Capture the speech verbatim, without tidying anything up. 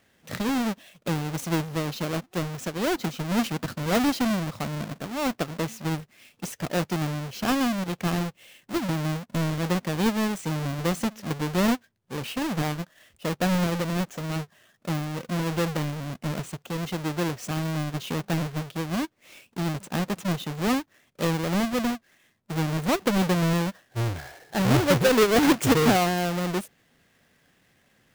התחיל סביב שאלות מוסריות של שימוש בטכנולוגיה שלנו לכל מיני מטרות, הרבה סביב עסקאות עם הממשל האמריקאי, והנה רבקה ריברס היא מהנדסת בגוגל לשעבר, שהייתה מאוד עצומה נגד העסקים שגוגל עושה עם רשויות ההגירה. היא מצאה את עצמה שבוע ללא עבודה, ונבוא תמיד אומר, אני רוצה לראות את המהנדסת